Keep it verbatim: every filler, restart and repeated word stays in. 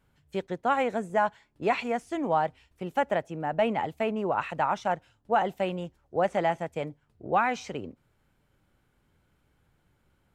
في قطاع غزة يحيى السنوار في الفترة ما بين ألفين وأحد عشر وألفين وثلاثة وعشرين.